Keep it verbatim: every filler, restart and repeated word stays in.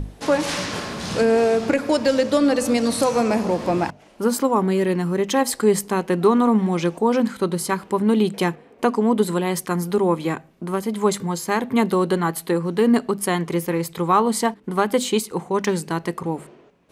Приходили донори з мінусовими групами. За словами Ірини Горячевської, стати донором може кожен, хто досяг повноліття та кому дозволяє стан здоров'я. двадцять восьмого серпня до одинадцятої години у центрі зареєструвалося двадцять шість охочих здати кров.